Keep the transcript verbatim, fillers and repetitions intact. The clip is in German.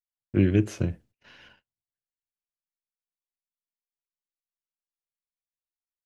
Wie witzig.